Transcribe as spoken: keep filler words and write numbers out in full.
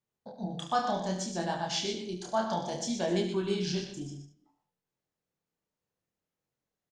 ont trois tentatives à l'arraché et trois tentatives à l'épaulé jeté.